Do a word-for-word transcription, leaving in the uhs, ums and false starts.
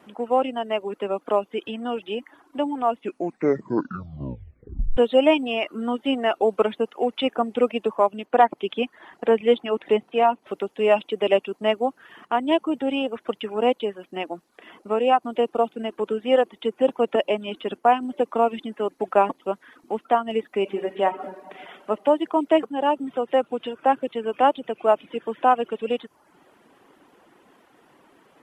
отговори на неговите въпроси и нужди, да му носи утеха и мир. Съжаление, мнозина обръщат очи към други духовни практики, различни от християнството, стоящи далеч от него, а някой дори и в противоречие с него. Вероятно, те просто не подозират, че църквата е неизчерпаема съкровищница от богатства, останали скрити за тях. В този контекст на размисъл те подчертаха, че задачата, която си поставя католическата